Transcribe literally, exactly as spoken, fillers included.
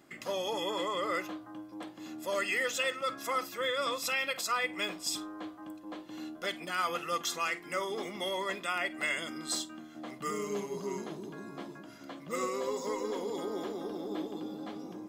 port. For years they looked for thrills and excitements, but now it looks like no more indictments. Boo-hoo, boo-hoo.